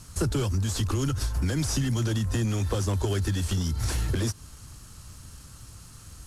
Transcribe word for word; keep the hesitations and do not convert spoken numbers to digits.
du cyclone, même si les modalités n'ont pas encore été définies. Les